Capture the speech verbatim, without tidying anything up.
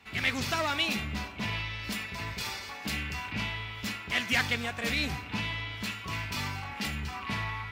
que me gustaba a mí. El día que me atreví